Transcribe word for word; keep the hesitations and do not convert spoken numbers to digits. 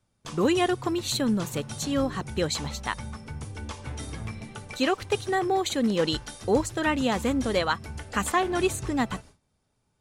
ロイヤルコミッションの設置を発表しました。記録的な猛暑によりオーストラリア全土では火災のリスクが高